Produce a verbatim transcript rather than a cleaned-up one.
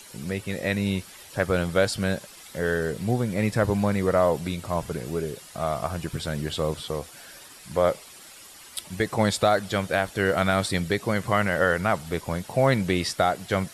making any type of investment or moving any type of money without being confident with it uh, one hundred percent yourself. So, but Bitcoin stock jumped after announcing Bitcoin partner, or not Bitcoin, Coinbase stock jumped